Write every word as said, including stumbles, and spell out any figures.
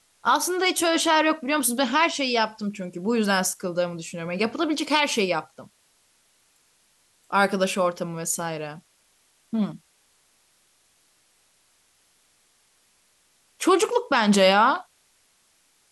Aslında hiç öyle şeyler yok biliyor musunuz? Ben her şeyi yaptım çünkü. Bu yüzden sıkıldığımı düşünüyorum. Yani yapılabilecek her şeyi yaptım. Arkadaş ortamı vesaire. Hı. Çocukluk bence ya.